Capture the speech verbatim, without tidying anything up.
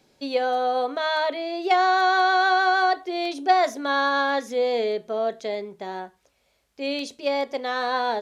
Jo Maryja, Tyś bez mazy poczęta, Tyś piętna